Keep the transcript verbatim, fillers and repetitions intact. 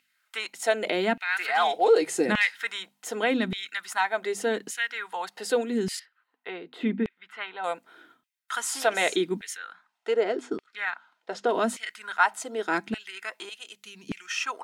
det, sådan er jeg bare. Det er fordi, overhovedet ikke sandt. Nej, fordi som regel, når vi, når vi snakker om det, så, så er det jo vores personlighedstype, øh, vi taler om, præcis, som er ego-baseret. Det er det altid. Ja. Der står også her, din ret til mirakler ligger ikke i din illusion